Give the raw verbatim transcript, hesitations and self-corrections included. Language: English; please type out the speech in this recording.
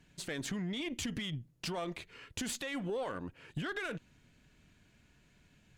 fans who need to be drunk to stay warm. You're gonna